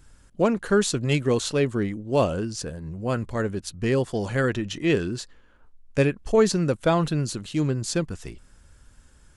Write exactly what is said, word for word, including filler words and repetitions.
One curse of Negro slavery was, and one part of its baleful heritage is, that it poisoned the fountains of human sympathy.